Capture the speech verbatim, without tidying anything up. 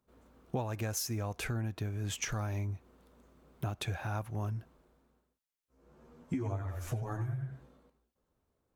Well, I guess the alternative is trying not to have one. You are a foreigner?